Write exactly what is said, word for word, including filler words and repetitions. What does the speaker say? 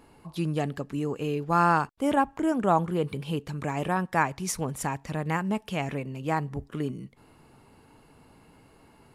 ยืนยันกับ วี โอ เอ ว่าได้รับเรื่องร้องเรียนถึงเหตุทำร้ายร่างกายที่สวนสาธารณะแมคแคเรนในย่านบรุกลิน